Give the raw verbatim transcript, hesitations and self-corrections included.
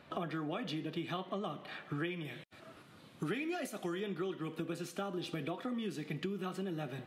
under Y G that he helped a lot, Rainia. Rainia is a Korean girl group that was established by Doctor Music in two thousand eleven.